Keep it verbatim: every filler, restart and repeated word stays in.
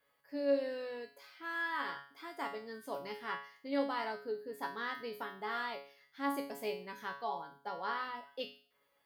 คือถ้าถ้าจ่ายเป็นเงินสดเนี่ยค่ะนโยบายเราคือคือสามารถรีฟันได้ ห้าสิบเปอร์เซ็นต์ นะคะก่อนแต่ว่าอีก